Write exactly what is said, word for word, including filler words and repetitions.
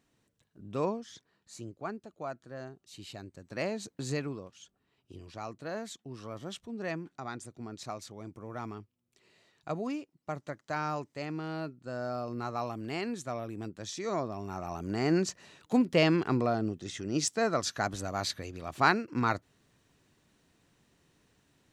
dos cinquanta-quatre seixanta-tres zero dos i nosaltres us les respondrem abans de començar el següent programa. Avui, per tractar el tema del Nadal amb nens, de l'alimentació del Nadal amb nens, comptem amb la nutricionista dels CAPs de Bàscara i Vilafant, Marta.